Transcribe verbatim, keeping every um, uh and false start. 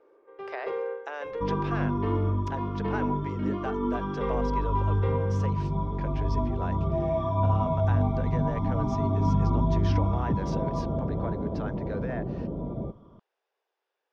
Okay, and Japan. And Japan would be the, that, that uh, basket of, of safe countries, if you like. Um, and again, their currency is, is not too strong either, so it's probably quite a good time to go there.